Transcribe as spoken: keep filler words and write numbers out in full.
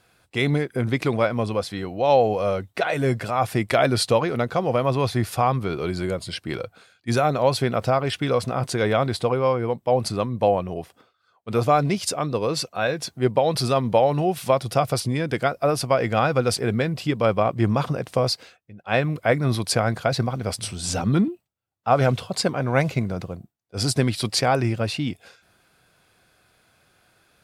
Game-Entwicklung war immer sowas wie, wow, äh, geile Grafik, geile Story. Und dann kam auf einmal sowas wie Farmville oder diese ganzen Spiele. Die sahen aus wie ein Atari-Spiel aus den achtziger Jahren. Die Story war, wir bauen zusammen einen Bauernhof. Und das war nichts anderes als, wir bauen zusammen einen Bauernhof, war total faszinierend. Alles war egal, weil das Element hierbei war, wir machen etwas in einem eigenen sozialen Kreis, wir machen etwas zusammen, aber wir haben trotzdem ein Ranking da drin. Das ist nämlich soziale Hierarchie.